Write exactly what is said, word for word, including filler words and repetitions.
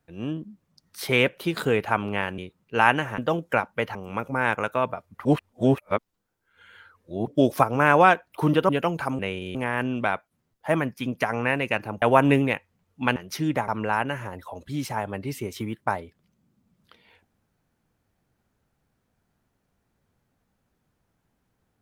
เหมือนเชฟที่เคยทำงานนี้ร้านอาหารต้องกลับไปทางมากๆแล้วก็แบบทุกแบบโอ้ปลูกฝังมาว่าคุณจะต้องจะต้องทำในงานแบบให้มันจริงจังนะในการทำแต่วันนึงเนี่ยมันชื่อดำร้านอาหารของพี่ชายมันที่เสียชีวิตไป